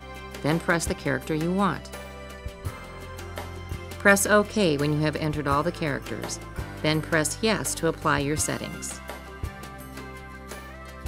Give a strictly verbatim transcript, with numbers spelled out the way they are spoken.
Then press the character you want. Press OK when you have entered all the characters. Then press Yes to apply your settings.